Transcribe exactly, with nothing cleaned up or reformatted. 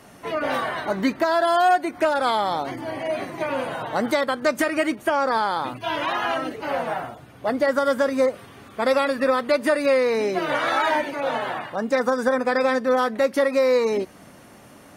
ಧಿಕ್ಕಾರ ಧಿಕ್ಕಾರ ಪಂಚಾಯತ್ ಅಧ್ಯಕ್ಷರಿಗೆ ಧಿಕ್ಕಾರ, ಪಂಚಾಯತ್ ಸದಸ್ಯರಿಗೆ ಕಡೆಗಾಣಿಸುತ್ತಿರುವ ಅಧ್ಯಕ್ಷರಿಗೆ, ಪಂಚಾಯತ್ ಸದಸ್ಯರನ್ನು ಕಡೆಗಾಣಿಸುತ್ತಿರುವ ಅಧ್ಯಕ್ಷರಿಗೆ